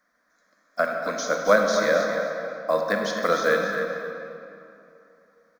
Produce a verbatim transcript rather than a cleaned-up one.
En conseqüència, el temps present